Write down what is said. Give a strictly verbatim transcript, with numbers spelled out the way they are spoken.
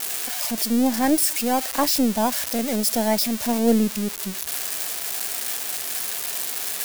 konnte nur Hans-Georg Aschenbach den Österreichern Paroli bieten.